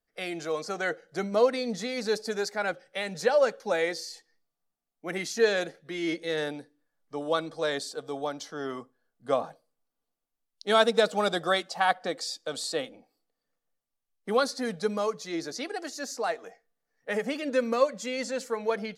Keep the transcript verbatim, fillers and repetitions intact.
angel. And so they're demoting Jesus to this kind of angelic place when he should be in the one place of the one true God. You know, I think that's one of the great tactics of Satan. He wants to demote Jesus, even if it's just slightly. If he can demote Jesus from what he